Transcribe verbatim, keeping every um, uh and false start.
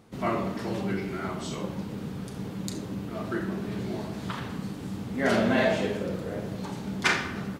part of the patrol division now, so not frequently anymore. You're on the night shift, though, right?